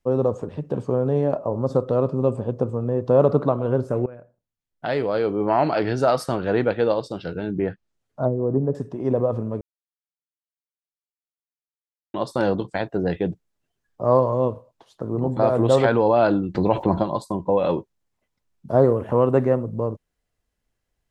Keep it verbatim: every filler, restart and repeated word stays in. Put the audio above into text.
يضرب في الحته الفلانيه، او مثلا الطياره تضرب في الحته الفلانيه، الطياره تطلع من غير سواق. ايوه ايوه، بيبقى معاهم اجهزه اصلا غريبه كده اصلا شغالين بيها. ايوه، دي الناس التقيله بقى في المجال. اصلا ياخدوك في حته زي كده. اه اه، تستخدموك وفيها بقى فلوس الدوله. حلوه بقى، انت رحت مكان اصلا قوي قوي. ايوه، الحوار ده جامد برضه.